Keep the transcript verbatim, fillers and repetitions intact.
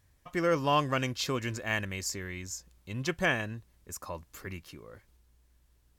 popular long-running children's anime series in Japan is called Pretty Cure.